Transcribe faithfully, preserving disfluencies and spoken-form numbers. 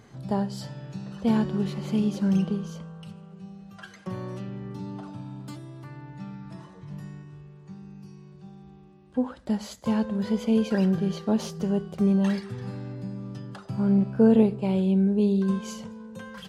taas teadvuse seisundis. Puhtas teadvuse seisundis vastuvõtmine on kõrgeim viis